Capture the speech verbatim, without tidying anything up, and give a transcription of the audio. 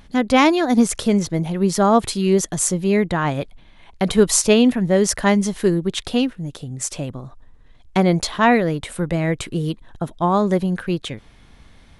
Now Daniel and his kinsmen had resolved to use a severe diet and to abstain from those kinds of food which came from the king's table, and entirely to forbear to eat of all living creatures.